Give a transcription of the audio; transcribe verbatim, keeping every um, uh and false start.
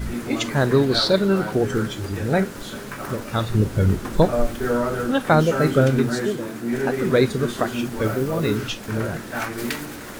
Each candle was seven and a quarter inches in length, not counting the cone at the top, and I found that they burned instantly at the rate of a fraction over one inch in length.